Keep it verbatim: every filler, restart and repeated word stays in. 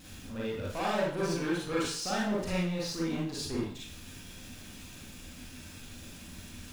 The five visitors burst simultaneously into speech.